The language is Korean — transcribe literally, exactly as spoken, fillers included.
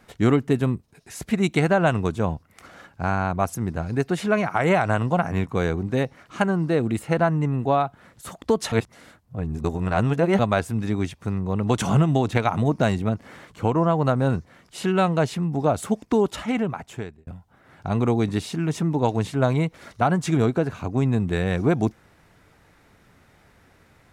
이럴 때 좀 스피드 있게 해달라는 거죠. 아, 맞습니다. 근데 또 신랑이 아예 안 하는 건 아닐 거예요. 근데 하는데 우리 세란님과 속도 차가 어, 이제 녹음은 안 무작위가 말씀드리고 싶은 거는 뭐 저는 뭐 제가 아무것도 아니지만 결혼하고 나면 신랑과 신부가 속도 차이를 맞춰야 돼요. 안 그러고 이제 신부가 혹은 신랑이 나는 지금 여기까지 가고 있는데 왜 못